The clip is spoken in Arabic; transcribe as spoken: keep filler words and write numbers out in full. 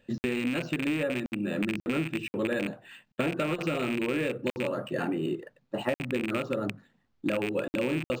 زي الناس اللي هي من من زمان في الشغلانه. فانت مثلا وجهه نظرك يعني تحب ان مثلا لو لو انت